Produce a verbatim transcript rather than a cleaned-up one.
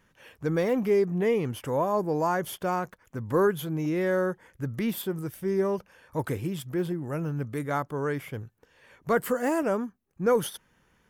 The man gave names to all the livestock, the birds in the air, the beasts of the field. Okay, he's busy running the big operation. But for Adam, no